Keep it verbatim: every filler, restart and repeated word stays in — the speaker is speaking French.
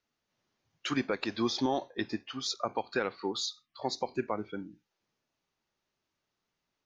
Tous les paquets d'ossements étaient tous apportés à la fosse, transportés par les familles.